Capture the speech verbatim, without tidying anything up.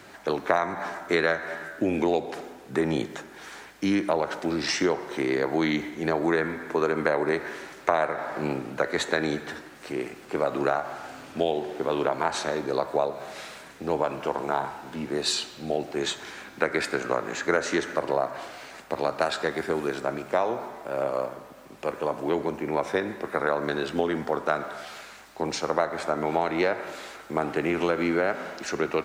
El camp era un glop de nit i a l'exposició que avui inaugurem podrem veure part d'aquesta nit que va durar molt, que va durar massa i de la qual no van tornar vives moltes d'aquestes dones. Gràcies per la tasca que feu des d'Amical, perquè la pugueu continuar fent, perquè realment és molt important conservar aquesta memòria, mantenir-la viva i sobretot